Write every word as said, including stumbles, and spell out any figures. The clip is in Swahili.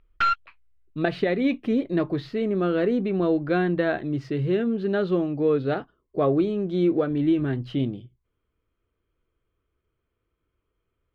Mashariki na kusini magharibi mwa Uganda ni sehemu zinazoongoza kwa wingi wa milima nchini.